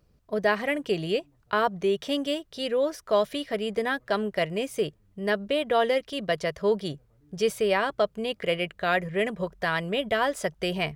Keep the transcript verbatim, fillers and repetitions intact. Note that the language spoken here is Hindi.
उदाहरण के लिए, आप देखेंगे कि रोज़ कॉफ़ी खरीदना कम करने से नब्बे डॉलर की बचत होगी, जिसे आप अपने क्रेडिट कार्ड ऋण भुगतान में डाल सकते हैं।